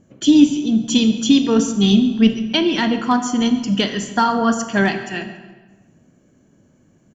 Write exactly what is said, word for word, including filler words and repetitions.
tease in Tim Tebow's name with any other consonant to get a Star Wars character.